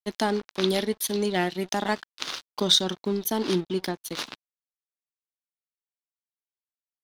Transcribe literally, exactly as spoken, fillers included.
Honetan oinarritzen dira herritarrak sorkuntzan inplikatzeko.